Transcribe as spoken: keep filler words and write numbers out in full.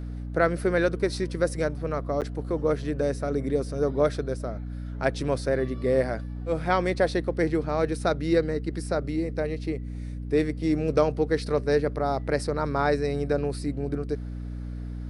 pra mim foi melhor do que se eu tivesse ganhado por nocaute, porque eu gosto de dar essa alegria ao Santos, eu gosto dessa atmosfera de guerra. Eu realmente achei que eu perdi o round, eu sabia, minha equipe sabia, então a gente teve que mudar um pouco a estratégia para pressionar mais ainda no segundo e no terceiro.